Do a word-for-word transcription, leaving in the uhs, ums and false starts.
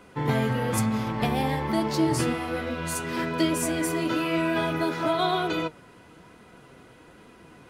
Beggars and the choosers, this is the year of the heart.